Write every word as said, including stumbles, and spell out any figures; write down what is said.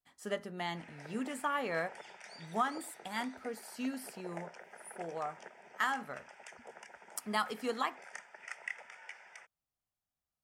so that the man you desire wants and pursues you forever. Now, if you like